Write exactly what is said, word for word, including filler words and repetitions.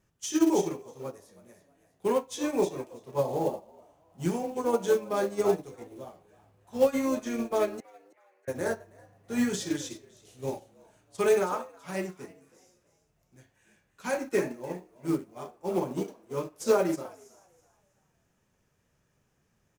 中国の言葉ですよね。この中国の言葉を日本語の順番に読むときにはこういう順番にねという印、記号、それが返り点です、ね、返り点のルールは主によっつあります。